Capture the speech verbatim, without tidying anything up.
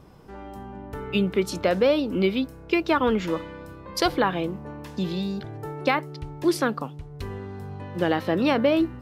Une petite abeille ne vit que quarante jours, sauf la reine, qui vit quatre ou cinq ans. Dans la famille abeille,